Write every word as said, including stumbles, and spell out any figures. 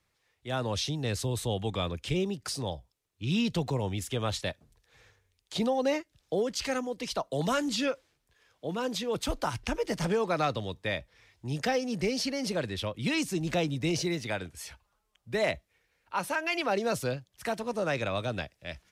いや、あの、新年早々、僕はあの、K-ミックスのいいところを見つけまして。昨日ね、お家から持ってきたおまんじゅう。おまんじゅうをちょっと温めて食べようかなと思って、にかいに電子レンジがあるでしょ？唯一にかいに電子レンジがあるんですよ。で、あ、さんがいにもあります？使ったことないからわかんない。え